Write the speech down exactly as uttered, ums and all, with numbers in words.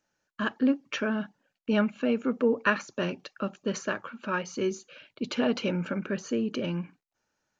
At Leuctra, the unfavourable aspect of the sacrifices deterred him from proceeding.